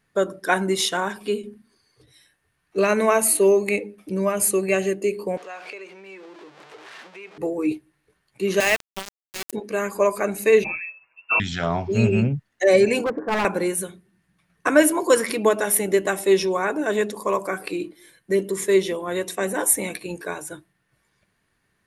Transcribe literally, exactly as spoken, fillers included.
pra carne de charque. Lá no açougue, no açougue a gente compra aqueles miúdos de boi, que já é para colocar no feijão. Feijão. E, uhum. é, e linguiça calabresa. A mesma coisa que bota assim dentro da feijoada, a gente coloca aqui dentro do feijão. A gente faz assim aqui em casa.